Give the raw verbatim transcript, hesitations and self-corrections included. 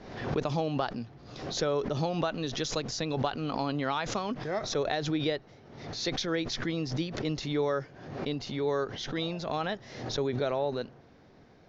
with a home button. So the home button is just like the single button on your iPhone. Yeah. So as we get six or eight screens deep into your into your screens on it, so we've got all the